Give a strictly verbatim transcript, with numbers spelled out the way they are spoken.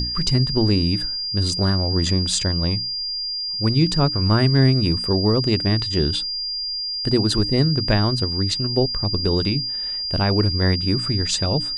"Pretend to believe," Missus Lamel resumed sternly, "when you talk of my marrying you for worldly advantages, that it was within the bounds of reasonable probability that I would have married you for yourself?